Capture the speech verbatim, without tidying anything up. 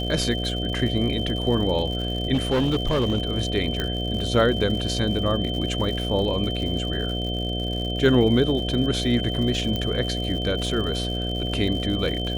Essex, retreating into Cornwall, informed the Parliament of his danger, and desired them to send an army which might fall on the king's rear. General Middleton received a commission to execute that service, but came too late.